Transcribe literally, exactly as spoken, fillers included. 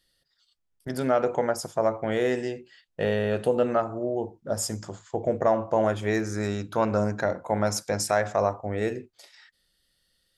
E do nada eu começo a falar com ele. É, eu tô andando na rua, assim, for, for comprar um pão às vezes e tô andando, ca- começo a pensar e falar com ele.